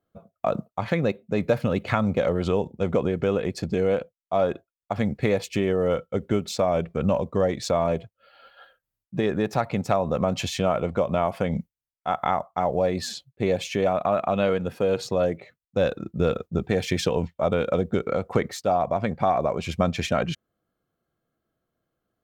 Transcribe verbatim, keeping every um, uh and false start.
I, I think they, they definitely can get a result. They've got the ability to do it. I I think P S G are a, a good side, but not a great side. The the attacking talent that Manchester United have got now, I think, out, outweighs P S G. I, I know in the first leg that the, the P S G sort of had a, had a, good, a quick start, but I think part of that was just Manchester United just